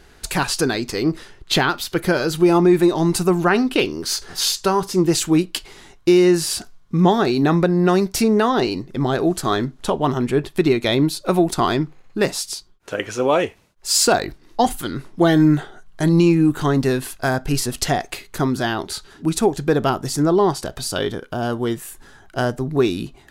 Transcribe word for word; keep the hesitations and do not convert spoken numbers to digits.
castinating, chaps, because we are moving on to the rankings. Starting this week is my number ninety-nine in my all-time top one hundred video games of all time lists. Take us away. So, often when a new kind of uh, piece of tech comes out, we talked a bit about this in the last episode uh, with uh, the Wii,